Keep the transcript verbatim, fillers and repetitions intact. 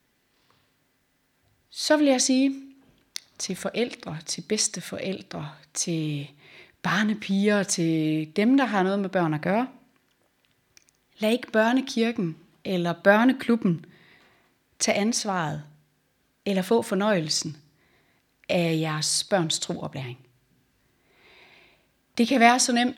Så vil jeg sige til forældre, til bedsteforældre, til barnepiger, til dem, der har noget med børn at gøre. Lad ikke børnekirken eller børneklubben tage ansvaret eller få fornøjelsen af jeres børns trooplæring. Det kan være så nemt